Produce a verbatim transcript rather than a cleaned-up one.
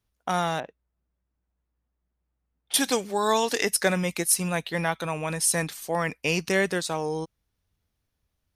uh to the world, it's gonna make it seem like you're not gonna wanna send foreign aid there. There's a l